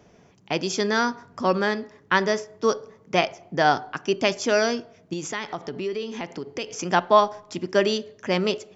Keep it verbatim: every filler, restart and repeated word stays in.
additional Coleman understood that the architectural design of the building had to take Singapore typical climate